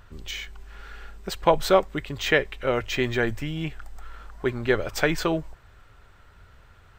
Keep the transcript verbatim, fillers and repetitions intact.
This pops up. We can check our change I D. We can give it a title.